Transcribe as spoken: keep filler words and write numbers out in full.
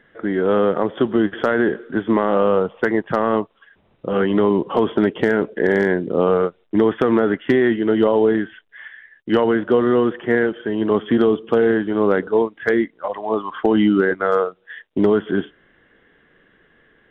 Uh, I'm super excited. This is my uh, second time, uh, you know, hosting a camp, and uh, you know, something as a kid, you know, you always you always go to those camps and you know see those players, you know, like Golden Tate, all the ones before you, and uh, you know, it's, it's